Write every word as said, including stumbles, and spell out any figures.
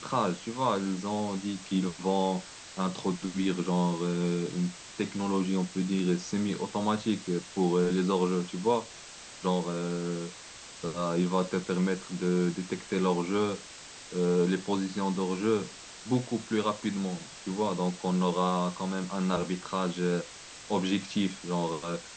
centrale, tu vois. Ils ont dit qu'ils vont introduire genre euh, une technologie, on peut dire, semi-automatique pour euh, les hors-jeux, tu vois. Genre, euh, ça, il va te permettre de détecter l'hors-jeu, euh, les positions d'hors-jeu beaucoup plus rapidement, tu vois. Donc, on aura quand même un arbitrage euh, objectif, genre. euh,